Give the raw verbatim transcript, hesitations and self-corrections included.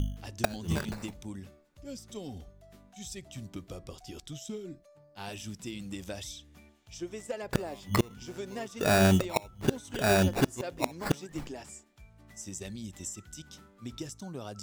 a demandé l'une des poules. Gaston, tu sais que tu ne peux pas partir tout seul, a ajouté une des vaches. Je vais à la plage, je veux nager dans l'océan, construire des châteaux de sable et manger des glaces. Ses amis étaient sceptiques, mais Gaston leur a dit